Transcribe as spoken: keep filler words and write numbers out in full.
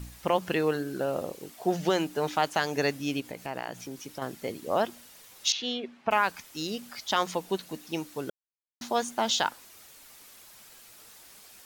propriul uh, cuvânt în fața îngrădirii pe care a simțit-o anterior și, practic, ce am făcut cu timpul a fost așa.